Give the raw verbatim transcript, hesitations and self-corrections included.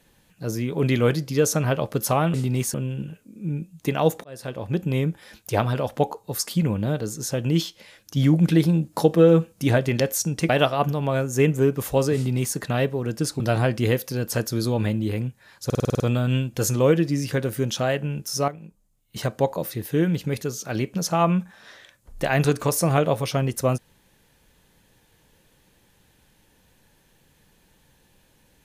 Also die, und die Leute, die das dann halt auch bezahlen und die nächsten den Aufpreis halt auch mitnehmen, die haben halt auch Bock aufs Kino, ne? Das ist halt nicht die jugendlichen Gruppe, die halt den letzten Tick Freitagabend noch mal sehen will, bevor sie in die nächste Kneipe oder Disco und dann halt die Hälfte der Zeit sowieso am Handy hängen. Sondern das sind Leute, die sich halt dafür entscheiden, zu sagen, ich habe Bock auf den Film, ich möchte das Erlebnis haben. Der Eintritt kostet dann halt auch wahrscheinlich zwanzig